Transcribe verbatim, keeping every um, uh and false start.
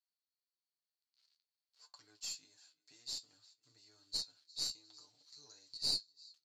включи песню бейонсе сингл ледис